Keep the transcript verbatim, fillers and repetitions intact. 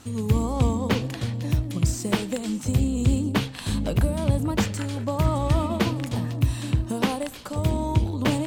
Whoa, for seventeen, a girl is much too bold. Her heart is cold when